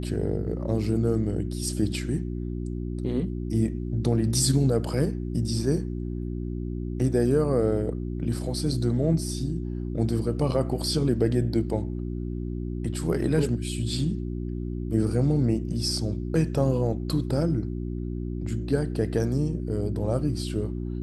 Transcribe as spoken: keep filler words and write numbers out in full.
euh, un jeune homme qui se fait tuer. Mmh. Et dans les dix secondes après, il disait « Et d'ailleurs, euh, les Français se demandent si on devrait pas raccourcir les baguettes de pain. » Et tu vois, et là, je me suis dit, mais vraiment, mais il s'en pète un rein total du gars qui a cané euh, dans la rixe, tu vois.